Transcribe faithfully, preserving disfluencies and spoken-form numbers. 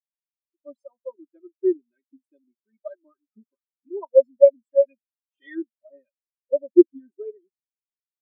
The first cell phone was demonstrated in nineteen seventy-three by Martin Cooper. You know what wasn't demonstrated? Shared plan. Over fifty years later,